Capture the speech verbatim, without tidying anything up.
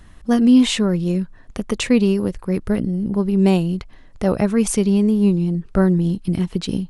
Let me assure you that the treaty with Great Britain will be made, though every city in the Union burn me in effigy.